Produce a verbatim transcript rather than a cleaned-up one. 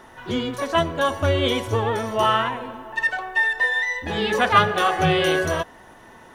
一车山歌回村外，一车山歌回村。